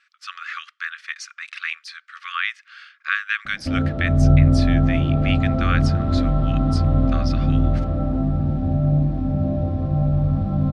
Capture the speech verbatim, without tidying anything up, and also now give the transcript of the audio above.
some of the health benefits that they claim to provide, and then we're going to look a bit into the vegan diet and also what does a whole